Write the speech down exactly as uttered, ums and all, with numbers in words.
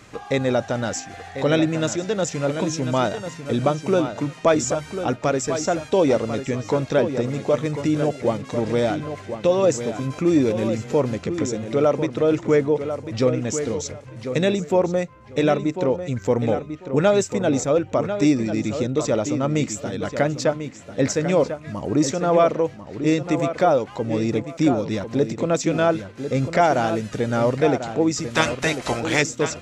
en el Atanasio. Con la eliminación de Nacional consumada, el banco del Club Paisa al parecer saltó y arremetió en contra del técnico argentino Juan Cruz Real. Todo esto fue incluido en el informe que presentó el árbitro del juego, Johnny Nestroza. En el informe, el árbitro informó: una vez finalizado el partido y dirigiéndose a la zona mixta de la cancha, el señor Mauricio Navarro, identificado como directivo de Atlético Nacional, encara al entrenador del equipo visitante con gestos